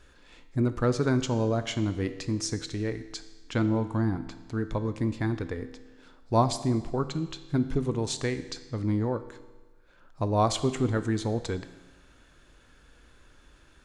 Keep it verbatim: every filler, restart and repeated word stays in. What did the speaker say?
In the presidential election of eighteen sixty-eight, General Grant, the Republican candidate, lost the important and pivotal state of New York, a loss which would have resulted